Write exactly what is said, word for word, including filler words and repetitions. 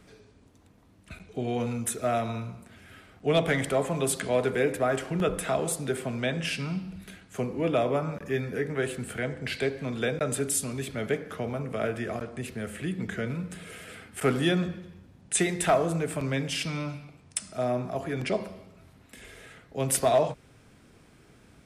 Und ähm, unabhängig davon, dass gerade weltweit Hunderttausende von Menschen, von Urlaubern in irgendwelchen fremden Städten und Ländern sitzen und nicht mehr wegkommen, weil die halt nicht mehr fliegen können, verlieren Zehntausende von Menschen ähm, auch ihren Job. Und zwar auch